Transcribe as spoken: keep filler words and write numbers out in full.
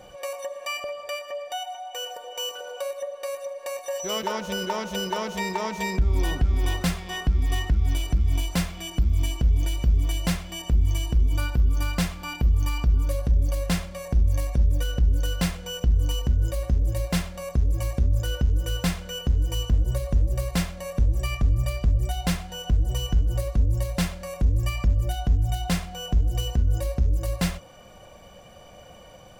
Goshin, goshin, goshin, goshin, do.